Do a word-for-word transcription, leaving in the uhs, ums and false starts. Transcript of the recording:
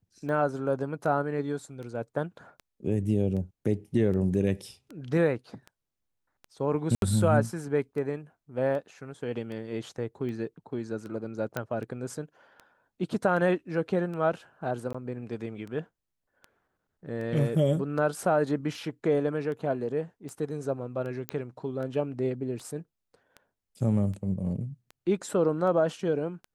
Ne hazırladığımı tahmin ediyorsundur zaten. Ve diyorum. Bekliyorum direkt. Direkt sorgusuz sualsiz bekledin ve şunu söyleyeyim, e, işte quiz, quiz hazırladım zaten, farkındasın. İki tane jokerin var her zaman benim dediğim gibi. Ee, Aha. bunlar sadece bir şıkkı eleme jokerleri. İstediğin zaman bana jokerim kullanacağım diyebilirsin. Tamam tamam. İlk sorumla başlıyorum.